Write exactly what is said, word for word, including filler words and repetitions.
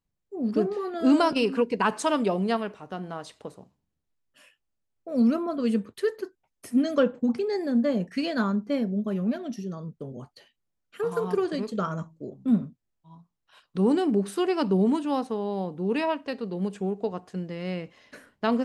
우리 그 음악이 엄마는, 그렇게 나처럼 영향을 받았나 싶어서. 어, 우리 엄마도 이제 뭐 트로트 듣는 걸 보긴 했는데, 그게 나한테 뭔가 영향을 주진 않았던 것 같아. 항상 아, 틀어져 있지도 그랬구나. 않았고, 응. 아, 너는 목소리가 너무 좋아서 노래할 때도 너무 좋을 것 같은데, 난